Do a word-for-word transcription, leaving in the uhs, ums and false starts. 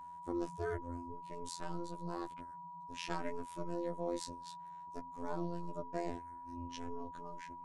From the third room came sounds of laughter, the shouting of familiar voices, the growling of a bear, and general commotion.